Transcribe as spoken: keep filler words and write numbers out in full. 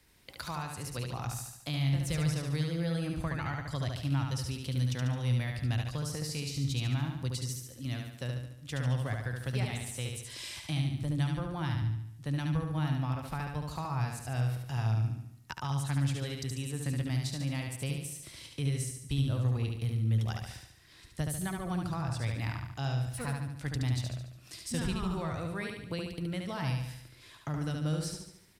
cause is weight loss. And there was a really, really important article that came out this week in the Journal of the American Medical Association, JAMA, which is, you know, the journal of record for the yes. United States. And the number one, the number one modifiable cause of um, Alzheimer's-related diseases and dementia in the United States is being overweight in midlife. That's the number one cause right now of for, having, for dementia. So no. people who are overweight in midlife are the most